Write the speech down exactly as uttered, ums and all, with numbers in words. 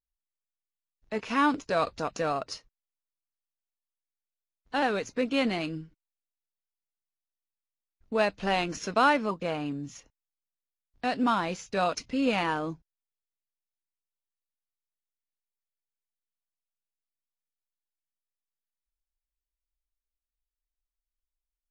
Account dot dot dot. Oh, it's beginning. We're playing survival games at mice dot p l.